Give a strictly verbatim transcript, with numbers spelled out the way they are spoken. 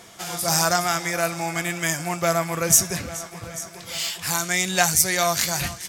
و حرم امیرالمومنین مهمون برامون رسیده. همه این لحظه آخر